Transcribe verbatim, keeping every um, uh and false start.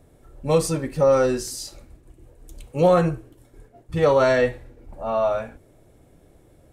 Mostly because, one, P L A, uh,